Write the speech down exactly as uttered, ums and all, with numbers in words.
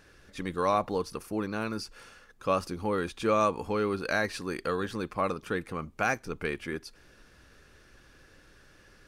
Jimmy Garoppolo to the forty-niners, costing Hoyer his job. Hoyer was actually originally part of the trade coming back to the Patriots.